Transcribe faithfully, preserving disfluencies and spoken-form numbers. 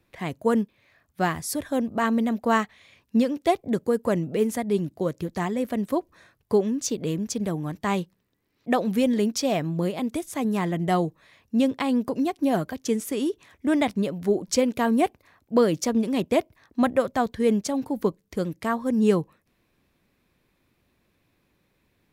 hải quân. Và suốt hơn ba mươi năm qua, những Tết được quây quần bên gia đình của Thiếu tá Lê Văn Phúc cũng chỉ đếm trên đầu ngón tay. Động viên lính trẻ mới ăn Tết xa nhà lần đầu, nhưng anh cũng nhắc nhở các chiến sĩ luôn đặt nhiệm vụ trên cao nhất, bởi trong những ngày Tết, mật độ tàu thuyền trong khu vực thường cao hơn nhiều